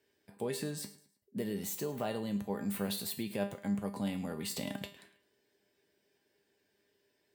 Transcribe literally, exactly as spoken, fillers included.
voices, that it is still vitally important for us to speak up and proclaim where we stand.